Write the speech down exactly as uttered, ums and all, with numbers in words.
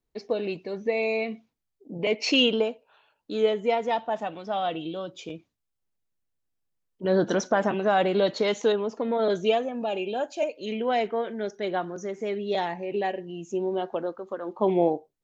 los pueblitos de, de Chile y desde allá pasamos a Bariloche. Nosotros pasamos a Bariloche, estuvimos como dos días en Bariloche y luego nos pegamos ese viaje larguísimo, me acuerdo que fueron como